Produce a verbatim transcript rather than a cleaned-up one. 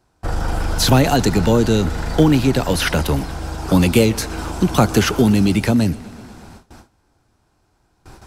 Zwei alte Gebäude, ohne jede Ausstattung, ohne Geld und praktisch ohne Medikamente.